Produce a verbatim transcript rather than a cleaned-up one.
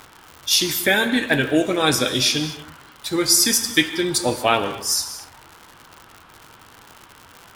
She founded an organization to assist victims of violence.